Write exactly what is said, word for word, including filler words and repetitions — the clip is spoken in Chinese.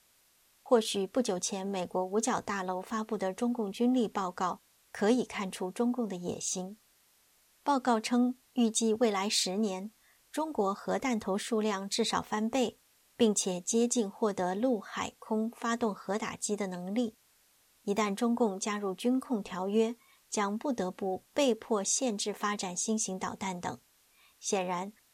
或许不久前美国五角大楼发布的中共军力报告可以看出中共的野心。报告称，预计未来十年，中国核弹头数量至少翻倍，并且接近获得陆海空发动核打击的能力。一旦中共加入军控条约，将不得不被迫限制发展新型导弹等。显然，